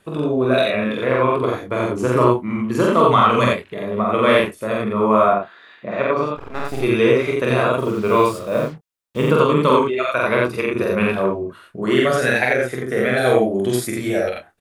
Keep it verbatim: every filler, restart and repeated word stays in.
برضه لأ، يعني القراية برضه باحبها بالذات لو بالذات لو معلومات، يعني معلومات فاهم اللي هو يعني أحب أثقّف نفسي في اللي هي حتّة ليها علاقة بالدراسة فاهم؟ أنت طَب أنت قُل لي إيه أكتر حاجات بتحب تعملها و وإيه مثلًا الحاجة اللي بتحب تعملها ودوست فيها بقى؟